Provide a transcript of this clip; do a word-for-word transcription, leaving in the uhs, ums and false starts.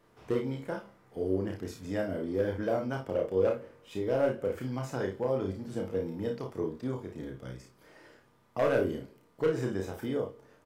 técnica o una especificidad en habilidades blandas para poder llegar al perfil más adecuado de los distintos emprendimientos productivos que tiene el país. Ahora bien, ¿cuál es el desafío?